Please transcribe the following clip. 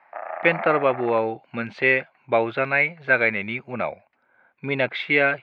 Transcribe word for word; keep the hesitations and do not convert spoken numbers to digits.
पेन्टार बाबुआव मोनसे बावजानाय जागायनायनि उनाव मीनाक्षीआ